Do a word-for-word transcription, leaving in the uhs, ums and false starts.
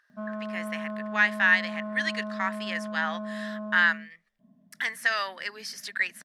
because they had good Wi-Fi. They had really good coffee as well. Um, and so it was just a great